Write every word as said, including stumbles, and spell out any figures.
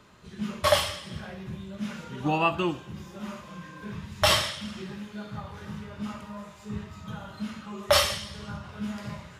Głowa w dół.